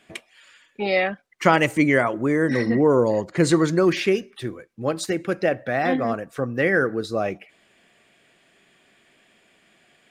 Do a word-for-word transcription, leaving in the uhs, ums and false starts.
Yeah. Trying to figure out where in the world, because there was no shape to it. Once they put that bag mm-hmm. on it, from there, it was like,